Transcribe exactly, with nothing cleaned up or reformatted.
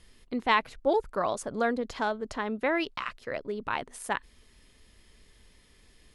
In fact, both girls had learned to tell the time very accurately by the sun.